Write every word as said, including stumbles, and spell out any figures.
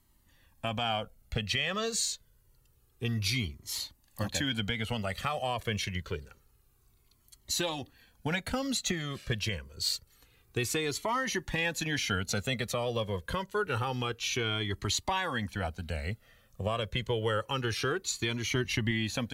about pajamas and jeans are okay. two of the biggest ones. Like, how often should you clean them? So when it comes to pajamas, they say as far as your pants and your shirts, I think it's all level of comfort and how much uh, you're perspiring throughout the day. A lot of people wear undershirts. The undershirt should be something